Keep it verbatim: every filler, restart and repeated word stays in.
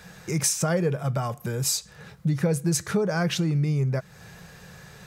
excited about this because this could actually mean that